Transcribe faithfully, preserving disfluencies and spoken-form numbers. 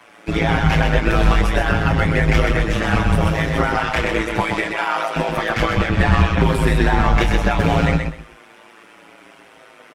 Yeah, I let them love my style. I bring them joy them down. Phone them proud. Enemies point them out. More fire burn them down. Boasting loud. This is the warning.